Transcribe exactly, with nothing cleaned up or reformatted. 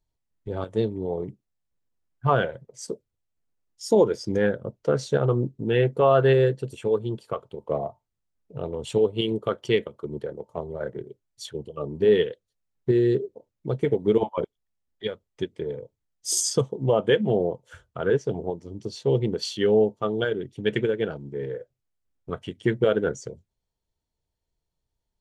いや、でも、はい。そ、そうですね。私、あの、メーカーでちょっと商品企画とか、あの、商品化計画みたいなのを考える仕事なんで、で、まあ、結構グローバルにやってて、そう、まあでも、あれですよ、もう本当、本当商品の仕様を考える、決めていくだけなんで、まあ結局あれなんですよ。